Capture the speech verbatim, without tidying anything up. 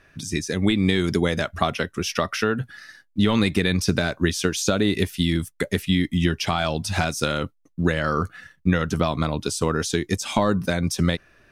disease. And we knew the way that project was structured, you only get into that research study if you've if you your child has a rare neurodevelopmental disorder. So it's hard then to make